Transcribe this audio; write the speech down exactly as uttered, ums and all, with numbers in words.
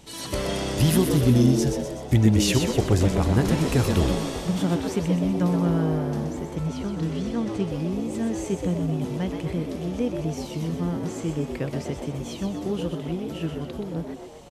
Vie votre Église, une émission proposée par Nathalie Cardon. Bonjour à tous et bienvenue dans euh, cette émission de Vivante Église, s'épanouir malgré les blessures. C'est le cœur de cette émission. Aujourd'hui, je vous retrouve